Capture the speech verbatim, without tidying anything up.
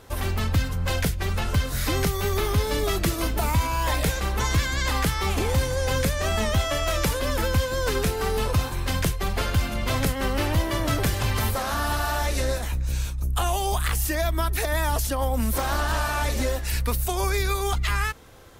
My past on fire before you. I